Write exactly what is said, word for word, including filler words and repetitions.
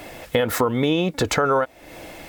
And for me to turn around